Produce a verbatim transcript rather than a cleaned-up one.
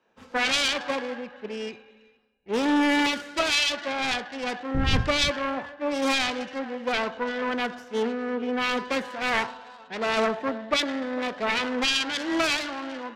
فلا لذكري إن الساعة آتية أكاد أخفيها لتجزى كل نفس بما تسعى فلا يصدنك عنها من لا يؤمن